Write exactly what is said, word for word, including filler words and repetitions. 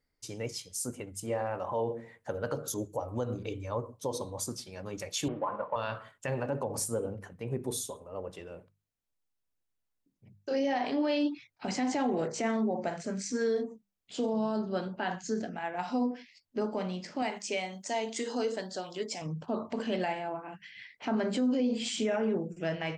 期内请四天假，然后可能那个主管问你，哎，你要做什么事情啊？那你讲去玩的话，这样那个公司的人肯定会不爽的了，我觉得。对呀，因为好像像我这样，我本身是做轮班制的嘛，然后如果你突然间在最后一分钟你就讲不不可以来了啊，他们就会需要有人来